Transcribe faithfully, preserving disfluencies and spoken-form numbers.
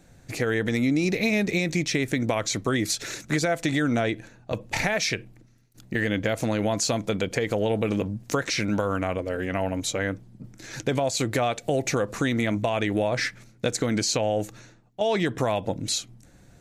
carry everything you need, and anti-chafing boxer briefs, because after your night of passion, you're going to definitely want something to take a little bit of the friction burn out of there, you know what I'm saying? They've also got Ultra Premium Body Wash that's going to solve all your problems